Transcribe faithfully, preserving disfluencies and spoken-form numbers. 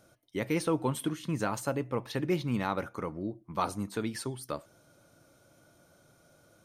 Jaké jsou konstrukční zásady pro předběžný návrh krovů vaznicových soustav?